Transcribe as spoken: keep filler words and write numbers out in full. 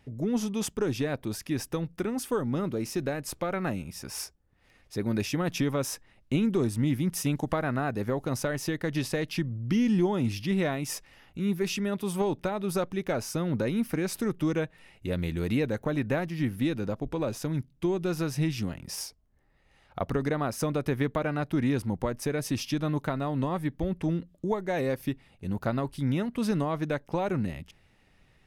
alguns dos projetos que estão transformando as cidades paranaenses. Segundo estimativas, em dois mil e vinte e cinco, o Paraná deve alcançar cerca de sete bilhões de reais em investimentos voltados à aplicação da infraestrutura e à melhoria da qualidade de vida da população em todas as regiões. A programação da T V Paraná Turismo pode ser assistida no canal nove ponto um U H F e no canal quinhentos e nove da Claro Net.